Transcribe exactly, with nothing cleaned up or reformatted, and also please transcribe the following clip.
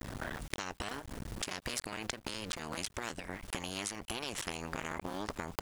Papa, Cappy's going to be Joey's brother, and he isn't anything but our old uncle.